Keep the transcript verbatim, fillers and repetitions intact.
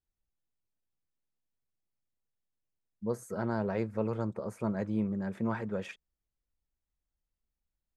بص، انا لعيب فالورانت اصلا قديم من ألفين وواحد وعشرين.